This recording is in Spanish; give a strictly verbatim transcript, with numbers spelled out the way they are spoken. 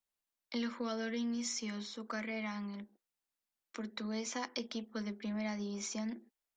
El jugador inició su carrera en el Portuguesa, equipo de Primera División.